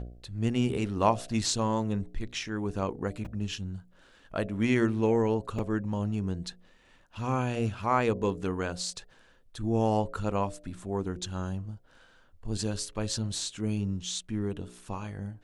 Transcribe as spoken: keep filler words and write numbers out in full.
To many a lofty song and picture without recognition I'd rear laurel-covered monument, high, high above the rest, to all cut off before their time, possessed by some strange spirit of fire